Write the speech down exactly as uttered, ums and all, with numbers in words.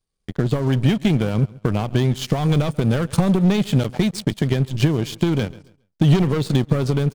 Speakers are rebuking them for not being strong enough in their condemnation of hate speech against Jewish students. The university president